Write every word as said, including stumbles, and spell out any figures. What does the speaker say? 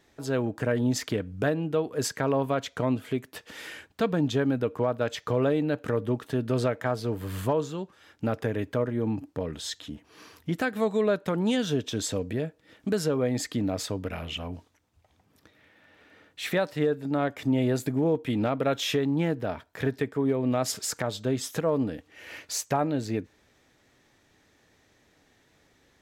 władze ukraińskie będą eskalować konflikt, to będziemy dokładać kolejne produkty do zakazu wwozu na terytorium Polski. I tak w ogóle to nie życzy sobie, by Zełenski nas obrażał. Świat jednak nie jest głupi, nabrać się nie da. Krytykują nas z każdej strony. Stany Zjednoczone